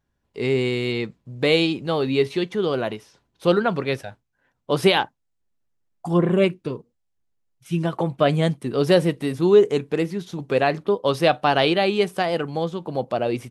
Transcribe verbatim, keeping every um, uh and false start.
Eh, vei- no, dieciocho dólares. Solo una hamburguesa. O sea, correcto. Sin acompañantes. O sea, se te sube el precio súper alto. O sea, para ir ahí está hermoso como para visitar.